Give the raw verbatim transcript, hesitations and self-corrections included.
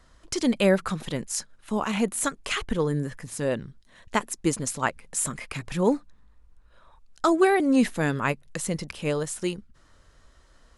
Did an air of confidence, for I had sunk capital in the concern. That's business-like, sunk capital. Oh, we're a new firm, I assented carelessly.